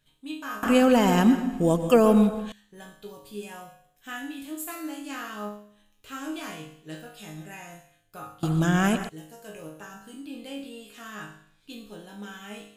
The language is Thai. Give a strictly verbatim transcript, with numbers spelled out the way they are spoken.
มีปากเรียวแหลมหัวกลมลำตัวเพียวหางมีทั้งสั้นและยาวเท้าใหญ่แล้วก็แข็งแรงเกาะกิ่งไม้แล้วก็กระโดดตามพื้นดินได้ดีค่ะกินผลไม้